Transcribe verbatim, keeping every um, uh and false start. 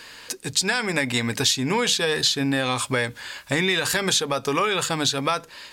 את שני המנהגים, את השינוי ש, שנערך בהם, האם להילחם בשבת או לא להילחם בשבת,